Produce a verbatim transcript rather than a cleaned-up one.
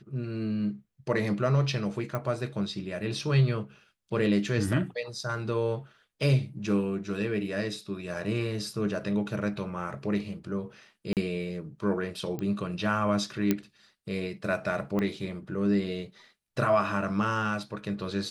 mm, por ejemplo, anoche no fui capaz de conciliar el sueño por el hecho de estar Ujú. pensando, eh, yo, yo debería de estudiar esto, ya tengo que retomar, por ejemplo, eh, problem solving con JavaScript, eh, tratar, por ejemplo, de trabajar más, porque entonces